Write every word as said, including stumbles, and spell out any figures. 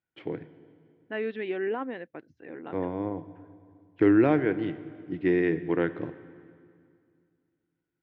좋아해. 나 요즘에 열라면에 빠졌어, 열라면. 아, 열라면이 이게 뭐랄까